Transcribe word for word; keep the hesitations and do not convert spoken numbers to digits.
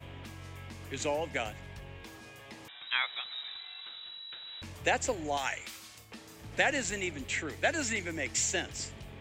is all of God. That's a lie. That isn't even true. That doesn't even make sense.